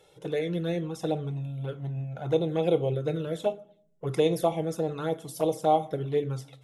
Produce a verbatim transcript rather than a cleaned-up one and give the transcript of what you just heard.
تلاقيني نايم مثلا من من اذان المغرب ولا اذان العشاء، وتلاقيني صاحي مثلا قاعد في الصاله الساعه واحدة بالليل مثلا.